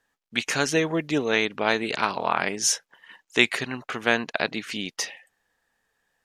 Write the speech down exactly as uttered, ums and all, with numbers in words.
Because they were delayed by the Allies, they couldn't prevent a defeat.